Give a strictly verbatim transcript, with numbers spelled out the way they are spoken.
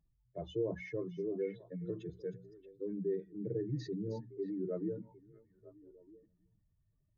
pasó a George Brothers en Rochester, donde rediseñó el hidroavión.